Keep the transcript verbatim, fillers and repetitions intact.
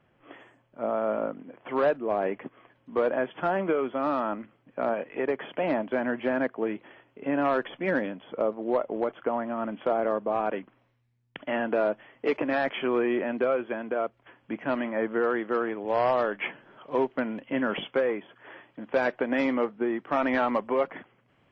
uh, thread-like, but as time goes on, uh, it expands energetically in our experience of what what's going on inside our body. And uh, it can actually, and does end up, becoming a very, very large, open inner space. In fact, the name of the pranayama book